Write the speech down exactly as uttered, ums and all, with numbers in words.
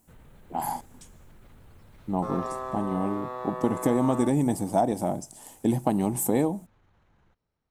Ah, no, pero es que español. oh, Pero es que había materias innecesarias, ¿sabes? El español feo.